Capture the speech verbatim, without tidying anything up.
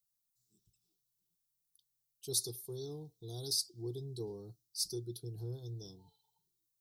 Just a frail, latticed wooden door stood between her and them.